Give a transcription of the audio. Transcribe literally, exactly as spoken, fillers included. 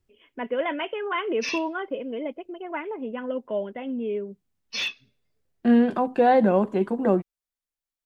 Mà kiểu là mấy cái quán địa phương á thì em nghĩ là chắc mấy cái quán đó thì dân local người ta ăn nhiều. Ừ, ok, được, chị cũng được.